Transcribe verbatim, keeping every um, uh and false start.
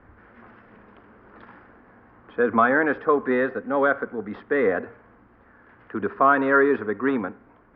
It says, my earnest hope is that no effort will be spared to define areas of agreement